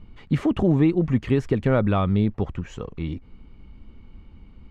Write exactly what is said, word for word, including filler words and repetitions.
Il faut trouver au plus Christ quelqu'un à blâmer pour tout ça. Et